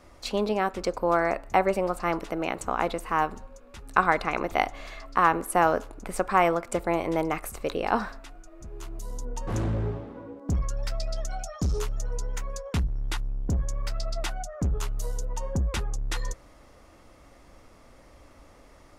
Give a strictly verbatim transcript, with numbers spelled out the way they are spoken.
changing out the decor every single time with the mantle. I just have a hard time with it. Um, so this will probably look different in the next video.